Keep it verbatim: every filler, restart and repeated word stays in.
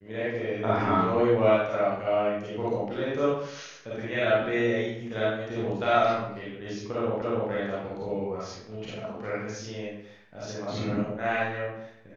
Mira que Ajá. yo igual trabajaba en tiempo completo, la tenía la Play ahí literalmente botada porque el, el cinco lo compré, lo compré tampoco hace mucho, la compré recién, hace más o menos un año.